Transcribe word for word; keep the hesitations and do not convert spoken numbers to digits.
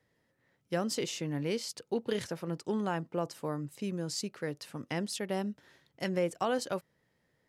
Jansen is journalist, oprichter van het online platform Female Secret from Amsterdam en weet alles over